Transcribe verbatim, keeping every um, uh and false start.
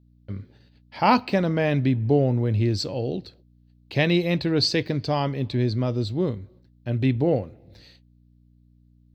How can a man be born when he is old? Can he enter a second time into his mother's womb and be born?